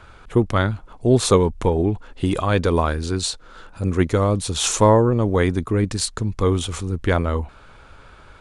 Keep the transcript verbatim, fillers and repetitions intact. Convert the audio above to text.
Chopin, also a Pole he idolizes and regards as far and away the greatest composer for the piano.